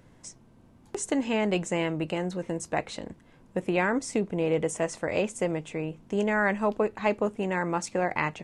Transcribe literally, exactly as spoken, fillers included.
Wrist and hand exam begins with inspection. With the arm supinated, assess for asymmetry, thenar and hypothenar muscular atrophy.